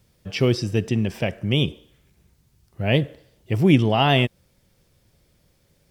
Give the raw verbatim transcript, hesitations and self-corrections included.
choices that didn't affect me, right? If we lie